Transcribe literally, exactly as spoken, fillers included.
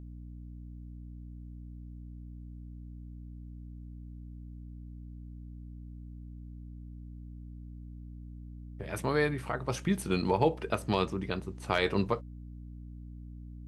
Ja, erstmal wäre ja die Frage, was spielst du denn überhaupt erstmal so die ganze Zeit? Und wa